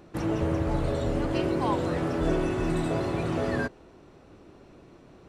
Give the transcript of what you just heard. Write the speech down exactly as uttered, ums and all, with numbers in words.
Looking forward.